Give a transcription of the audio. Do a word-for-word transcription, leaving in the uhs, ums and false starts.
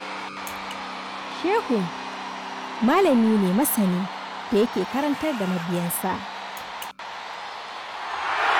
Shehu malami ne masani da yake karantar da mabiyansa.